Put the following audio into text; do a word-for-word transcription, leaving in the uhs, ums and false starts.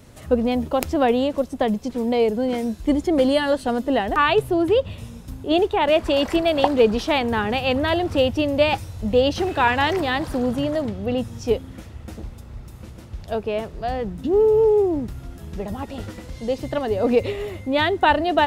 Okay, ഞാൻ കുറച്ച് വഴിയെ കുറച്ച് തടിച്ചിട്ടുണ്ടായിരുന്നു. ഞാൻ തിരിച്ച് മെലിയാനുള്ള ശ്രമത്തിലാണ്. ഹായ് സൂസി, എനിക്കറിയാം ചേച്ചീൻ്റെ നെയിം രജിഷ എന്നാണ്. എന്നാലും ചേച്ചീൻ്റെ ദേഷ്യം കാണാൻ ഞാൻ സൂസിന്ന് വിളിച്ച്. ഓക്കെ, വിടമാട്ടെ, ഉദ്ദേശിച്ച ഇത്ര മതി. ഓക്കെ, ഞാൻ പറഞ്ഞു